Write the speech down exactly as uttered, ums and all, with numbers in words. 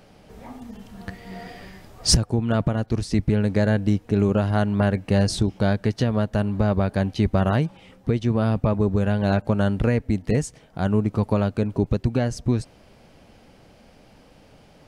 Sakumna aparatur sipil negara di Kelurahan Marga Suka, Kecamatan Babakan, Ciparai, poe Jumaah pabeberang ngalakonan rapid test anu dikokolakeun ku petugas pus